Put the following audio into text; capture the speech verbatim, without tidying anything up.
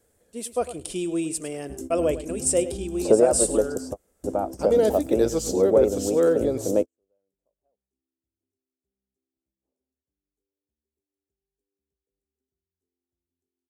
These fucking Kiwis, man. By the way, can we say Kiwi? So is that a slur? About I mean, I think it is a slur, but it's a slur against...